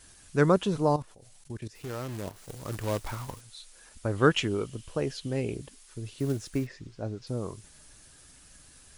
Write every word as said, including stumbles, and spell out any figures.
There much is lawful, which is here unlawful unto our powers, by virtue of the place made for the human species as its own.